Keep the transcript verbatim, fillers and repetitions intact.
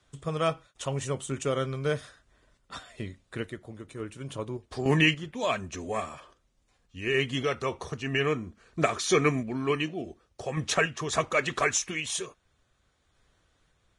연습하느라 정신없을 줄 알았는데 그렇게 공격해올 줄은 저도. 분위기도 안 좋아. 얘기가 더 커지면은 낙서는 물론이고 검찰 조사까지 갈 수도 있어.